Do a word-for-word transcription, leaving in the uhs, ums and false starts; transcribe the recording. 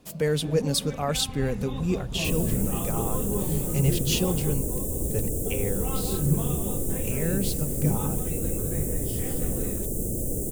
bears witness with our spirit that we are children of God. And if children, then heirs. Heirs of God.